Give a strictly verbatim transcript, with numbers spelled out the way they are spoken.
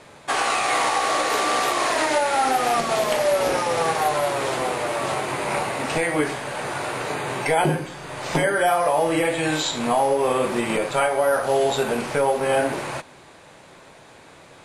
Okay, we've got it faired out. All the edges and all of the tie wire holes have been filled in.